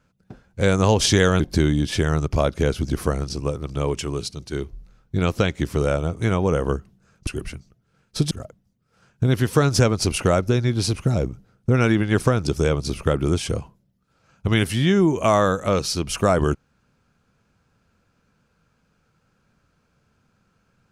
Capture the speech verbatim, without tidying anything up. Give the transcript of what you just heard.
And the whole sharing, too, you sharing the podcast with your friends and letting them know what you're listening to. You know, thank you for that. You know, whatever. Subscription. Subscribe. And if your friends haven't subscribed, they need to subscribe. They're not even your friends if they haven't subscribed to this show. I mean, if you are a subscriber,